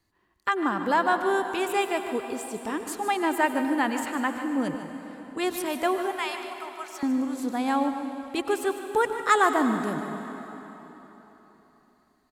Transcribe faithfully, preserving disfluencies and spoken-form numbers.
आं माब्लाबाबो बे जायगाखौ इसिबां समायना जागोन होन्नानै सानाखैमोन। वेबसाइटआव होनाय फट'फोरजों रुजुनायाव बेखौ जोबोद आलादा नुदों!